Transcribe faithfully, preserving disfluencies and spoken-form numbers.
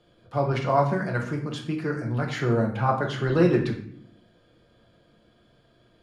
published author and a frequent speaker and lecturer on topics related to